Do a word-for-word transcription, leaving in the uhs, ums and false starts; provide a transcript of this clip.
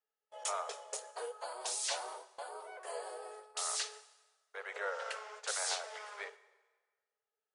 Uh. Uh. Baby girl, tell me how you feel.